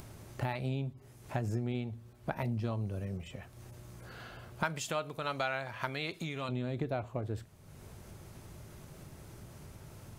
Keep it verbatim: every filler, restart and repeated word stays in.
تعیین، تضمین و انجام داده میشه. من پیشنهاد میکنم برای همه ایرانیایی که در خارج از